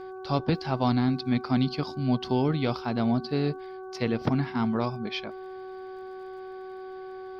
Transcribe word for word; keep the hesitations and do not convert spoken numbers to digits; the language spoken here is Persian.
تا بتوانند مکانیک موتور یا خدمات تلفن همراه بشوند.